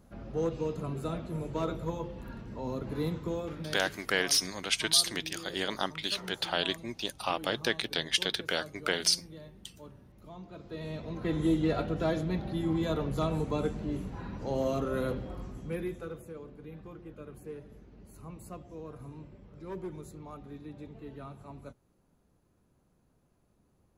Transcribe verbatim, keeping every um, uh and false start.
बहुत बहुत रमजान की मुबारक हो. Bergen-Belsen unterstützt mit ihrer ehrenamtlichen Beteiligung die Arbeit der Gedenkstätte Bergen-Belsen.